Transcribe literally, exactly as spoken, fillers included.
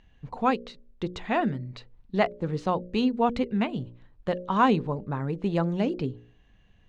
I'm quite determined, let the result be what it may, that I won't marry the young lady.